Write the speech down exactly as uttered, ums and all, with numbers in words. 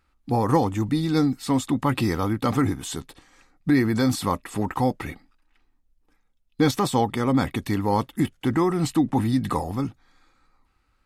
var radiobilen som stod parkerad utanför huset bredvid en svart Ford Capri. Nästa sak jag lade märke till var att ytterdörren stod på vid gavel